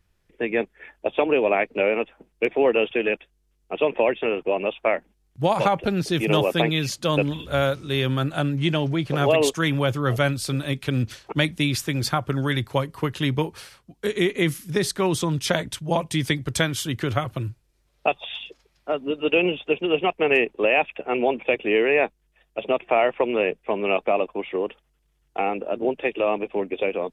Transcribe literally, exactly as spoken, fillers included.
Again, that somebody will act now on it before it is too late. It's unfortunate it's gone this far. What but, happens if you know, nothing is done, uh, Liam? And, and, you know, we can have well, extreme weather events and it can make these things happen really quite quickly. But if this goes unchecked, what do you think potentially could happen? That's uh, the, the dunes. There's, there's not many left in one particular area. It's not far from the from the Knockalla Coast Road. And it won't take long before it gets out on.